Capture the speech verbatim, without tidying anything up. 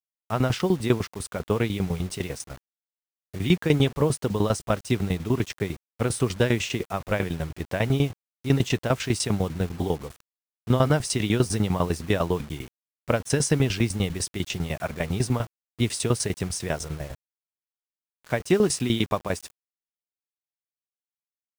а нашел девушку, с которой ему интересно. Вика не просто была спортивной дурочкой, рассуждающей о правильном питании и начитавшейся модных блогов, но она всерьез занималась биологией, процессами жизнеобеспечения организма и все с этим связанное. Хотелось ли ей попасть в